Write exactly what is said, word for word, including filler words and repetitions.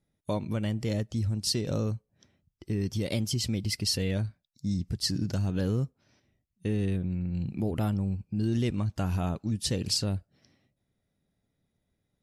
om, hvordan det er, de håndterede øh, de her antisemitiske sager i partiet, der har været, øh, hvor der er nogle medlemmer, der har udtalt sig